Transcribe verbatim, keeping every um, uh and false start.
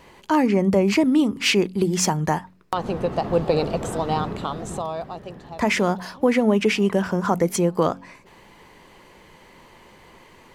二人的任命是理想的。他说，我认为这是一个很好的结果。